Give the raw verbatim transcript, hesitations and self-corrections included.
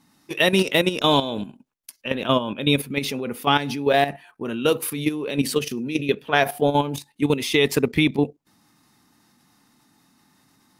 Any any um any um any information where to find you at, where to look for you, any social media platforms you want to share to the people?